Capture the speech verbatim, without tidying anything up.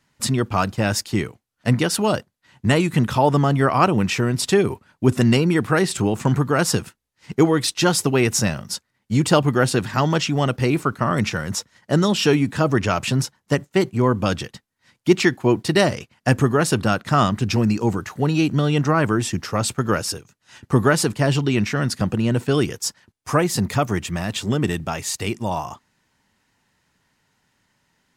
It's in your podcast queue. And guess what? Now you can call them on your auto insurance too with the Name Your Price tool from Progressive. It works just the way it sounds. You tell Progressive how much you want to pay for car insurance, and they'll show you coverage options that fit your budget. Get your quote today at Progressive dot com to join the over twenty-eight million drivers who trust Progressive. Progressive Casualty Insurance Company and Affiliates. Price and coverage match limited by state law.